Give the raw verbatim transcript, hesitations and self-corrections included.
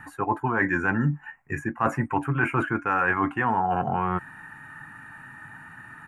se retrouver avec des amis, et c'est pratique pour toutes les choses que tu as évoquées. En, en,